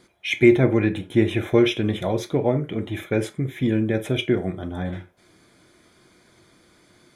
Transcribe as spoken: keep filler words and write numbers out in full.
Später wurde die Kirche vollständig ausgeräumt und die Fresken fielen der Zerstörung anheim.